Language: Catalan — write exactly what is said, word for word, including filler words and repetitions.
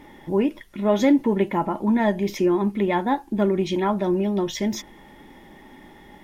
vuit, Rosen publicava una edició ampliada de l'original del mil nou-cents